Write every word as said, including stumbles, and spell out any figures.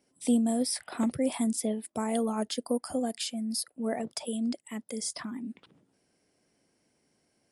The most comprehensive biological collections were obtained at this time.